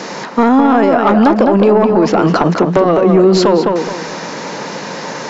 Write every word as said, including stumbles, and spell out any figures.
Ah, I'm not the only one who's uncomfortable. You also.